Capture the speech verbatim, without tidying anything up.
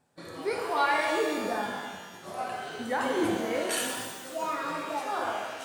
Be quiet, Hilda. Yeah, you did.